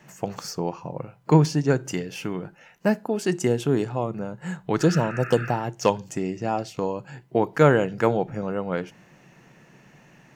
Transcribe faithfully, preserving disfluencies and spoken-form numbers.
封锁好了，故事就结束了。那故事结束以后呢，我就想再跟大家总结一下说，我个人跟我朋友认为